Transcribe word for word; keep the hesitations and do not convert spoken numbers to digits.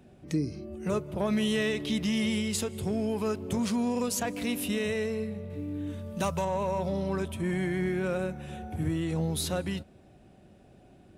Le premier qui dit se trouve toujours sacrifié. D'abord on le tue, puis on s'habitue.